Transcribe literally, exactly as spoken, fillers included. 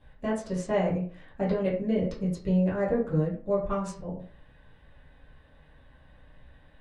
That's to say, I don't admit it's being either good or possible.